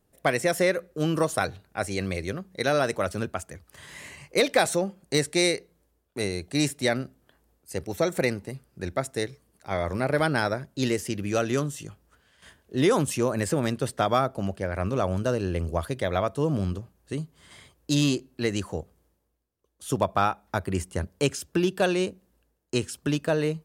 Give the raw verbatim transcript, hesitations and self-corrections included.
parecía ser un rosal, así en medio, ¿no? Era la decoración del pastel. El caso es que eh, Cristian se puso al frente del pastel, agarró una rebanada y le sirvió a Leoncio. Leoncio en ese momento estaba como que agarrando la onda del lenguaje que hablaba todo el mundo, ¿sí? Y le dijo su papá a Cristian, explícale, explícale